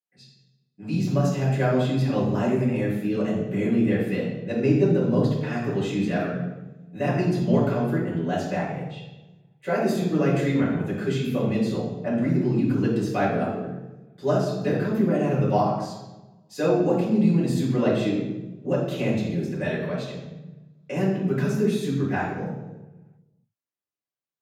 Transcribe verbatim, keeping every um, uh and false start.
These must-have travel shoes have a lighter-than-air feel and barely there fit that made them the most packable shoes ever. That means more comfort and less baggage. Try the Superlight Tree Runner with a cushy foam midsole and breathable eucalyptus fiber upper. Plus, they're comfy right out of the box. So what can you do in a super light shoe? What can't you do is the better question. And because they're super packable,